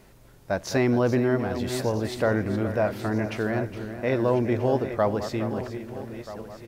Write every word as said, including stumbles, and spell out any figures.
That same living room, as you slowly started to move that furniture in, hey, lo and behold, it probably seemed like